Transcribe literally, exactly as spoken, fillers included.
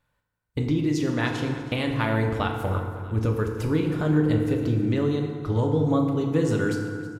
Indeed is your matching and hiring platform with over three hundred fifty million global monthly visitors